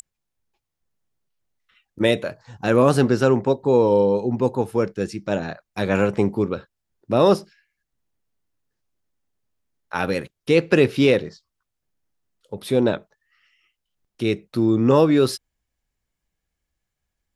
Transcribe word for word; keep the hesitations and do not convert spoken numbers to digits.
Meta. A ver, vamos a empezar un poco, un poco fuerte, así para agarrarte en curva. Vamos. A ver, ¿qué prefieres? Opción A, que tu novio